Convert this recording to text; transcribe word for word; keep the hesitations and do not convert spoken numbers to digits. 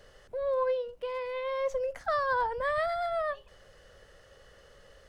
โอ้ยแกฉันเขินนะ